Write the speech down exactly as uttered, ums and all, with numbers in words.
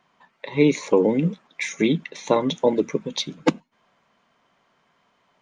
A hawthorn tree found on the property.